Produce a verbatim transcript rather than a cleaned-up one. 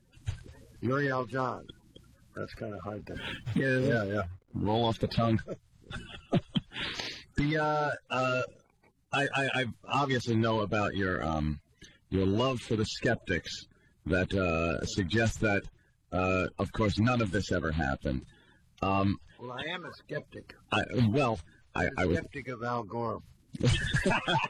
Uriel John. That's kind of hard to... Yeah, yeah, yeah. Roll off the tongue. the, uh, uh, I, I, I obviously know about your, um, your love for the skeptics that, uh, suggest that, uh, of course, none of this ever happened. Um, well, I am a skeptic. I, well, I, I was... skeptic of Al Gore.